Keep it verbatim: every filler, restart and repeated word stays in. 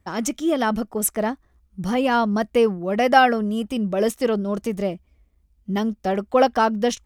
ರಾಜಕೀಯ ಲಾಭಕ್ಕೋಸ್ಕರ ಭಯ ಮತ್ತೆ ಒಡೆದಾಳೋ ನೀತಿನ್ ಬಳಸ್ತಿರೋದ್ ನೋಡ್ತಿದ್ರೆ ನಂಗ್ ತಡ್ಕೊಳಕ್ಕಾಗ್ದಷ್ಟ್